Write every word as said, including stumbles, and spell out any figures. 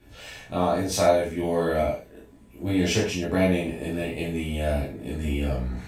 uh, inside of your uh, when you're searching your branding in the in the uh, in the um,